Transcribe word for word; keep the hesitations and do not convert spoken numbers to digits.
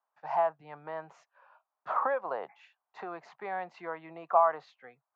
I've had the immense privilege to experience your unique artistry.